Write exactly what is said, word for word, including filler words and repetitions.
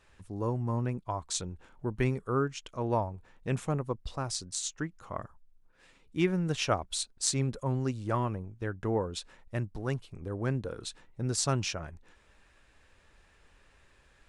low-moaning oxen were being urged along in front of a placid streetcar. Even the shops seemed only yawning their doors and blinking their windows in the sunshine.